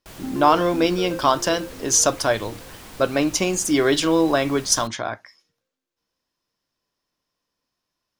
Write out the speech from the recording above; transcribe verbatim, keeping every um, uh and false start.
Non-Romanian content is subtitled, but maintains the original language soundtrack.